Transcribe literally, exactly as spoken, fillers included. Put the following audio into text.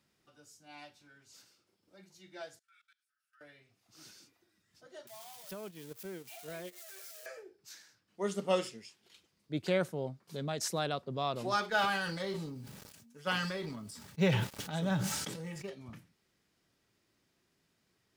The snatchers. Look at you guys for free. Look at Molly. Told you the poop, right? Where's the posters? Be careful. They might slide out the bottom. Well, I've got Iron Maiden. There's Iron Maiden ones. Yeah, I know. So he's getting one.